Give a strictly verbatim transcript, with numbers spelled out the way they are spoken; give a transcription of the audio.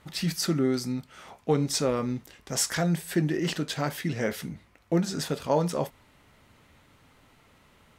produktiv zu lösen. Und ähm, das kann, finde ich, total viel helfen. Und es ist vertrauensaufbauend.